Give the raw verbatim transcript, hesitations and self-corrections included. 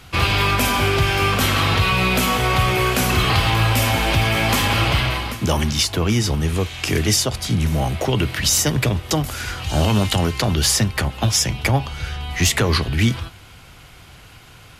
Dans Indie Stories, on évoque les sorties du mois en cours depuis cinquante ans, en remontant le temps de cinq ans en cinq ans jusqu'à aujourd'hui.